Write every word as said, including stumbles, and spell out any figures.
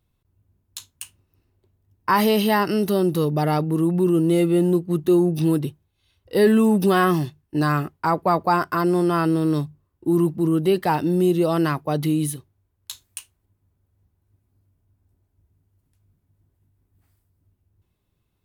Ahịhịa ndụ ndụ gbara gburugburu n'ebe nnukwute ugwu dị. Elu ugwu ahụ na-akwakwa anụnụ anụnụ urukpuru dịka mmiri ọ na-akwado izo.